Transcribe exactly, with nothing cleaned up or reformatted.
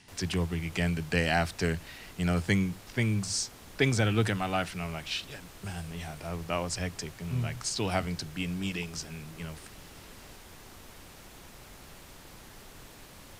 to Joburg again the day after. You know, thing, things things that I look at my life and I'm like, shit, man, yeah, that, that was hectic. And mm. like still having to be in meetings and, you know,